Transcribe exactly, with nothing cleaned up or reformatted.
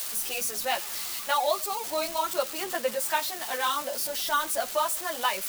this case as well. Now, also going on to appeal that the discussion around Sushant's personal life